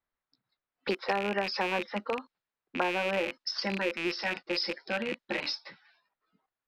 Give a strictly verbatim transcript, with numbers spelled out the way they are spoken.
Pitzadura zabaltzeko badaude zenbait gizarte sektore prest.